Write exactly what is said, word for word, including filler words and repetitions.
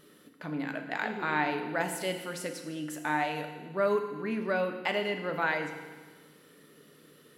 coming out of that. Mm-hmm. I rested for six weeks. I wrote, rewrote, edited, revised